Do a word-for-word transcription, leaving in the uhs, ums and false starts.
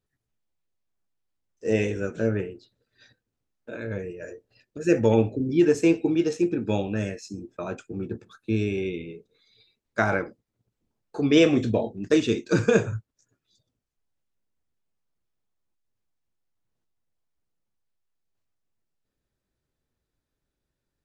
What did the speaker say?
É, exatamente. Ai, ai. Mas é bom, comida, sem comida é sempre bom, né? Assim, falar de comida, porque, cara, comer é muito bom, não tem jeito.